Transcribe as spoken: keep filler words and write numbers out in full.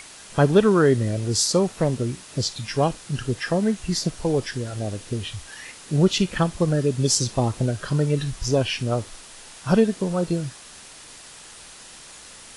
My literary man was so friendly as to drop into a charming piece of poetry on that occasion, in which he complimented Missus Bakken on coming into possession of—how did it go, my dear?